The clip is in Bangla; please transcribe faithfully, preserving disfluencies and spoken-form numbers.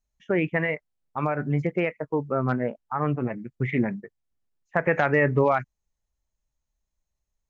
তো এইখানে আমার নিজেকেই একটা খুব আহ, মানে আনন্দ লাগবে, খুশি লাগবে, সাথে তাদের দোয়া।